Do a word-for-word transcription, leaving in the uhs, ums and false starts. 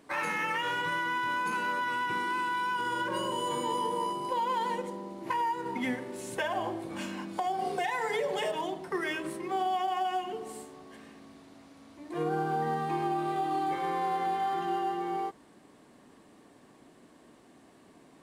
But have yourself a merry little Christmas.